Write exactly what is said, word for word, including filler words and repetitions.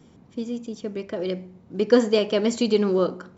physics teacher break up with the because their chemistry didn't work